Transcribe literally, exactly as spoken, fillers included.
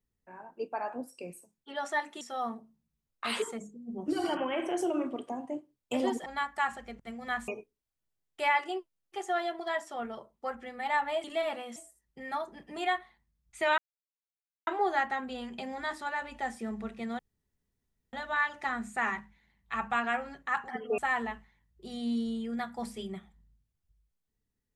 Nada. Y para tus quesos. Y los alquileres son Ay, no excesivos. hablamos de eso, eso es lo más importante. En Eso la- es una casa que tengo una... Que alguien que se vaya a mudar solo por primera vez, alquileres, no, mira, se va a mudar también en una sola habitación porque no le va a alcanzar a pagar un- a una sala y una cocina.